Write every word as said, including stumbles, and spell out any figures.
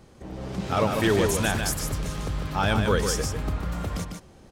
I don't fear what's next. I embrace it.